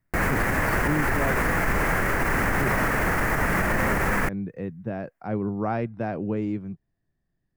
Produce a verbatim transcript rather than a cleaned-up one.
And it, that I would ride that wave and